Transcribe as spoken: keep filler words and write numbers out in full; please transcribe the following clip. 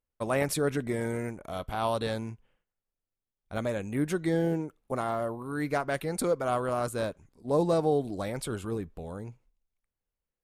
a Lancer, a Dragoon, a Paladin, and I made a new Dragoon when I re got back into it, but I realized that low-level Lancer is really boring.